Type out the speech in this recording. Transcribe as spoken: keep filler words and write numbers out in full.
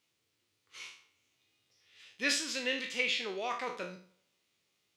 This is an invitation to walk out the